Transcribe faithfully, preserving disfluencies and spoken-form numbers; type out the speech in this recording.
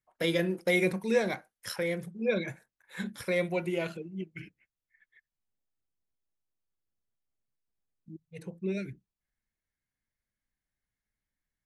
ตีกันตีกันทุกเรื่องอ่ะเคลมทุกเรื่องอ่ะเคลมโบเดียเคยได้ยินมีทุกเรื่อง